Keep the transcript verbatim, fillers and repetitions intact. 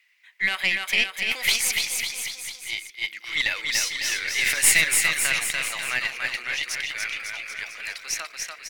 leur a été confisqué. Et, et du coup, il a aussi euh, effacé le partage normal et pathologique, ce qui est quand même, on peut lui reconnaître ça.